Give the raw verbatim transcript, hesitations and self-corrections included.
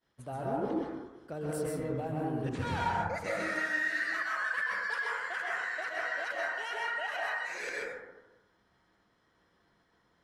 दारू कल से बंद।